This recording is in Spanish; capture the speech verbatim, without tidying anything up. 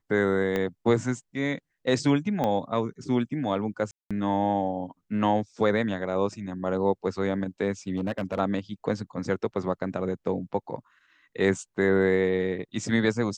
Eh, pues es que eh, su último, au- su último álbum casi no, no fue de mi agrado, sin embargo, pues obviamente si viene a cantar a México en su concierto, pues va a cantar de todo un poco. Este, y si me hubiese